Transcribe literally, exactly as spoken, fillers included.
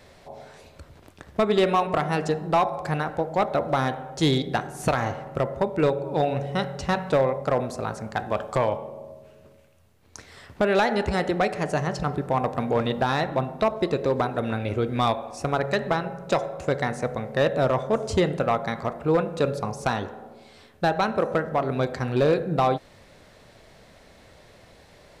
Mà vì liền mong bà hai chết đọc khả năng bố cốt tập bà chỉ đã xài bà phốp lục ông hát chát cho crom xa lạ sẵn cạnh bọt cổ. Và để lại như thế này thì bách khả giả hát cho năm bipon đọc bồ này đáy bọn top bị tổ bàn đầm năng này rụi mọc. Xa mà cách bán chọc về càng sẽ bằng kết ở hốt chiên từ đó càng khót luôn chân sóng xài. Đại bán bà bọt là mời khẳng lỡ đòi